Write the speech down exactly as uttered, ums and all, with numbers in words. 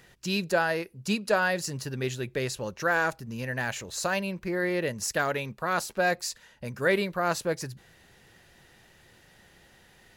Deep dive, deep dives into the Major League Baseball draft and the international signing period and scouting prospects and grading prospects. It's